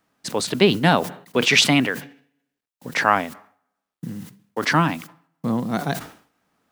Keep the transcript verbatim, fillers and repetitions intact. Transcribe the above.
supposed to be? No. What's your standard? We're trying. Mm. We're trying. Well, I,